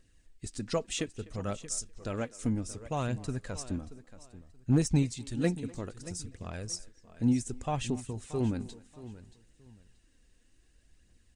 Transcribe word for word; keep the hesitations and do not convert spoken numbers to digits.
is to drop ship the products direct from your supplier to the customer. And this needs you to link your products to suppliers and use the partial fulfillment.